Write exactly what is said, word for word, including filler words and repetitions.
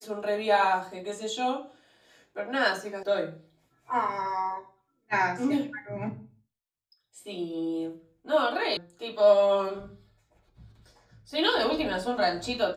un reviaje, qué sé yo. Pero nada, sí, acá estoy. Ah, oh, gracias, Maru. Sí. No, re, tipo... Si no, de última es un ranchito